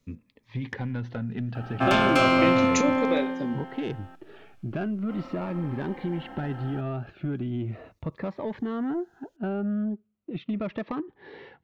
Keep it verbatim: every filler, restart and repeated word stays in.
Wie kann das dann eben tatsächlich... I'm not going to talk about them. Okay, dann würde ich sagen, bedanke ich mich bei dir für die Podcast-Aufnahme, ähm, lieber Stefan.